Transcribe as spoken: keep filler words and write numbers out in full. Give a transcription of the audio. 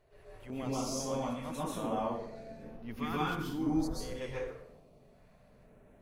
de uma ação nacional de vários grupos que